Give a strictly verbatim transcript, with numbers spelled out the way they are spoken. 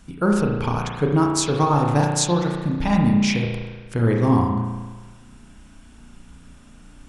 The earthen pot could not survive that sort of companionship very long.